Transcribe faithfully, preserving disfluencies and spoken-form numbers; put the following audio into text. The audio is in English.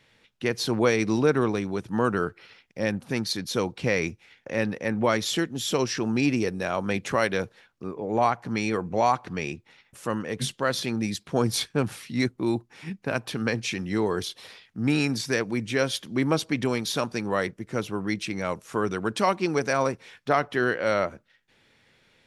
gets away literally with murder and thinks it's okay, and and why certain social media now may try to lock me or block me from expressing these points of view, not to mention yours, means that we just, we must be doing something right because we're reaching out further. We're talking with Ali, Doctor Uh,